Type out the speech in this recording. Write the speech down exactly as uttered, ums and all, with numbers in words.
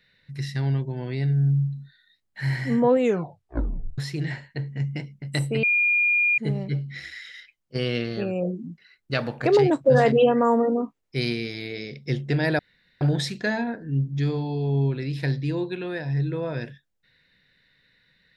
Que sea uno como bien Movido. cocina. Sí. Mm. Eh, Eh, ya, pues, ¿Qué más ¿cachai? nos Entonces, quedaría más o menos? eh, el tema de la música, yo le dije al Diego que lo vea, él lo va a ver.